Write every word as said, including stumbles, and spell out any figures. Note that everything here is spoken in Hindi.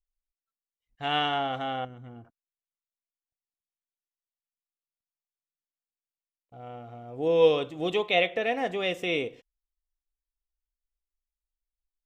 हाँ हाँ हाँ हाँ हाँ वो वो जो कैरेक्टर है ना जो ऐसे,